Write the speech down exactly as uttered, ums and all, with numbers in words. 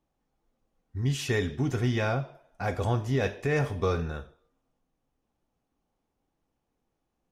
Michel Boudria a grandi à Terrebonne.